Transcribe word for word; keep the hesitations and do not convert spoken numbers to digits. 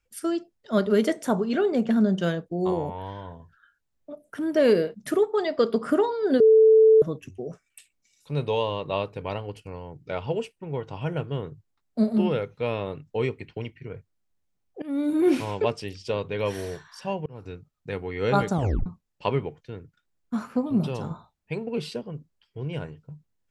스위, 어, 외제차 뭐 이런 얘기 하는 줄 알고. 아, 어, 근데 들어보니까 또 그런 느낌이어가지고. 근데 너가 나한테 말한 것처럼 내가 하고 싶은 걸 다 하려면 응, 또 응. 약간 어이없게 돈이 필요해. 음, 어, 맞지. 진짜 내가 뭐 사업을 하든 내가 뭐 여행을 맞아. 가든 밥을 먹든 아, 그건 진짜 맞아. 행복의 시작은 돈이 아닐까?